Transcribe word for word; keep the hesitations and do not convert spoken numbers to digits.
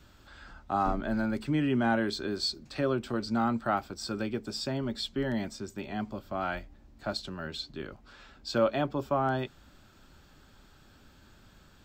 Um, and then the Community Matters is tailored towards nonprofits, so they get the same experience as the Amplify customers do. So Amplify